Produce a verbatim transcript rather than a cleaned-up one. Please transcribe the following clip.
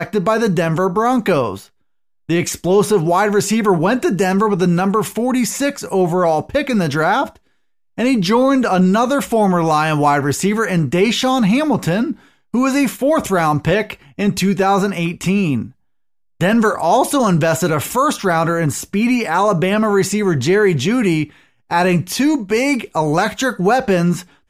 by the Denver Broncos. The explosive wide receiver went to Denver with the number forty-six overall pick in the draft, and he joined another former Lion wide receiver in Deshaun Hamilton, who was a fourth-round pick in two thousand eighteen. Denver also invested a first-rounder in speedy Alabama receiver Jerry Jeudy, adding two big electric weapons